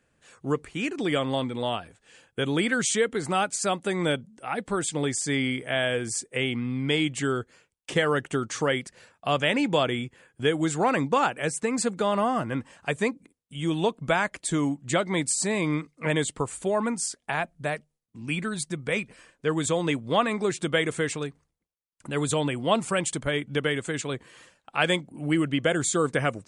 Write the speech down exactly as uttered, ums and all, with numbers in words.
repeatedly on London Live that leadership is not something that I personally see as a major character trait of anybody that was running. But as things have gone on, and I think you look back to Jagmeet Singh and his performance at that leaders' debate. There was only one English debate officially. There was only one French debate, debate officially. I think we would be better served to have